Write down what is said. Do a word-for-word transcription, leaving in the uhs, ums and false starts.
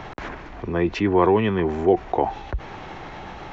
найти воронины в окко